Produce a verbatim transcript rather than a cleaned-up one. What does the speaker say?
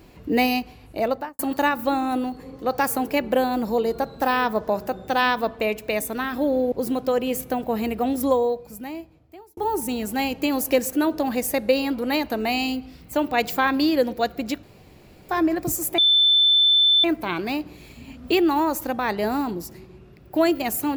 né? É, lotação travando, lotação quebrando, roleta trava, porta trava, perde peça na rua, os motoristas estão correndo igual uns loucos, né? Tem uns bonzinhos, né? E tem uns que eles que não estão recebendo, né, também. São pai de família, não pode pedir família para sustentar, né? E nós trabalhamos com a intenção